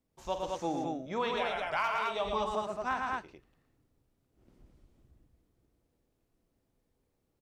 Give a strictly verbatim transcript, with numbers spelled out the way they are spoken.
Fuck food. You ain't got a dollar in your motherfucking pocket.